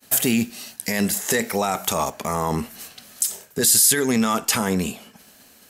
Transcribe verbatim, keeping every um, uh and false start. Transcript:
hefty and thick laptop. Um, this is certainly not tiny.